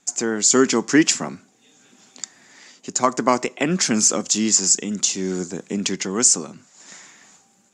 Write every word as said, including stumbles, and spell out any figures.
Pastor Sergio preached from. He talked about the entrance of Jesus into the into Jerusalem.